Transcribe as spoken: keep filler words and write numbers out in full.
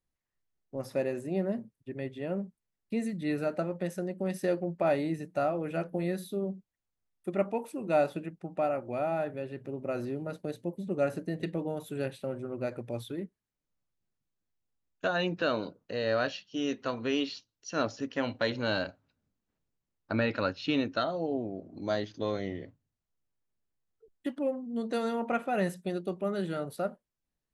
Umas fériasinhas, né? De mediano. Quinze dias. Eu tava pensando em conhecer algum país e tal. Eu já conheço. Fui para poucos lugares. Fui para o Paraguai, viajei pelo Brasil, mas conheço poucos lugares. Você tem tipo alguma sugestão de um lugar que eu posso ir? Cara, então, é, eu acho que talvez, sei lá, você quer um país na América Latina e tal, ou mais longe? Tipo, não tenho nenhuma preferência, porque ainda tô planejando, sabe?